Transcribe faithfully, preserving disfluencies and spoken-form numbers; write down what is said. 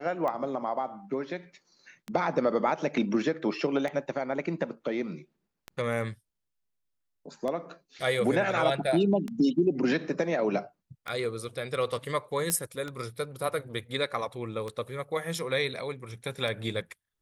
وعملنا مع بعض بروجكت. بعد ما ببعت لك البروجكت والشغل اللي احنا اتفقنا عليك انت بتقيمني، تمام. وصل لك؟ ايوه فهمت. بناء لو على انت تقييمك بيجي لي بروجكت تاني او لا. ايوه بالظبط، يعني انت لو تقييمك كويس هتلاقي البروجكتات بتاعتك بتجيلك على طول، لو تقييمك وحش قليل قوي البروجكتات اللي هتجيلك.